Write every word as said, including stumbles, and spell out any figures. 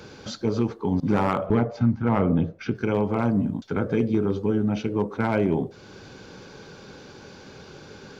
wskazówką dla władz centralnych przy kreowaniu strategii rozwoju naszego kraju.